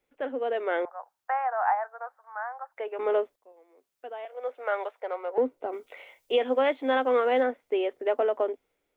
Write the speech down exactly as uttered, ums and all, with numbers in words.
el jugo de mango, pero hay algunos mangos que yo me los como, pero hay algunos mangos que no me gustan. Y el jugo de chinara con avena, sí, estoy de acuerdo con